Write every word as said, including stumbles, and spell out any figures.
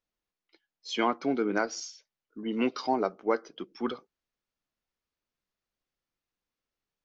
Sur un ton de menace, lui montrant la boîte de poudre.